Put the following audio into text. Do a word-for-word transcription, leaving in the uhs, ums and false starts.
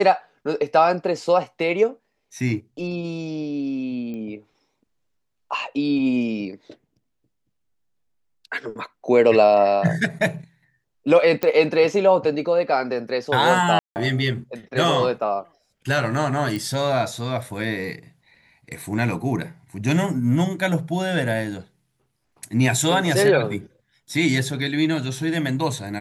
era, no, estaba entre Soda Stereo Sí. y... ah, y... ah, no me acuerdo la... Lo, entre, entre ese y Los Auténticos Decadentes, entre esos dos Ah, estaba. bien, bien. Entre esos dos No, estaba. claro, no, no. Y Soda, Soda fue, eh, fue una locura. Yo no, nunca los pude ver a ellos. Ni a Soda ¿En ni a serio? Cerati. Sí, y eso que él vino, yo soy de Mendoza, en